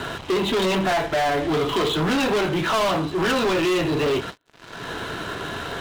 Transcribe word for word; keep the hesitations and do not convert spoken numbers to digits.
into an impact bag with a push. So really what it becomes, really what it is, is a